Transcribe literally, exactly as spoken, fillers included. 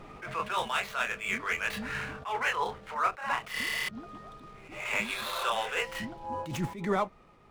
To fulfill my side of the agreement, a riddle for a bat. Can you solve it? Did you figure out